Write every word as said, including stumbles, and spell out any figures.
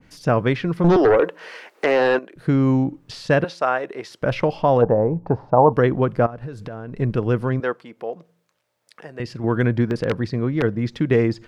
salvation from the Lord, and who set aside a special holiday to celebrate what God has done in delivering their people. And they said, we're going to do this every single year. These two days